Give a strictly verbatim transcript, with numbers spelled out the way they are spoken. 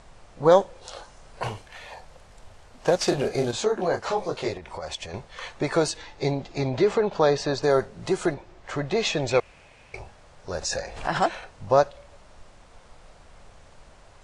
Well, that's in a, in a certain way a complicated question, because in, in different places there are different traditions of, let's say. Uh-huh. But